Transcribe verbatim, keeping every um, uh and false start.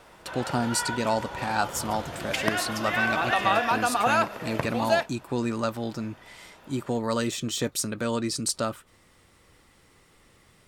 multiple times to get all the paths and all the treasures and leveling up my characters, trying to, you know, get them all equally leveled and equal relationships and abilities and stuff.